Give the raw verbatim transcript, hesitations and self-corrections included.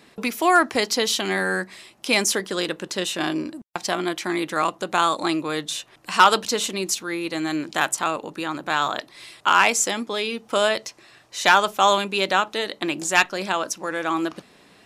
Before a petitioner can circulate a petition, you have to have an attorney draw up the ballot language, how the petition needs to read, and then that's how it will be on the ballot. I simply put, shall the following be adopted, and exactly how it's worded on the petition.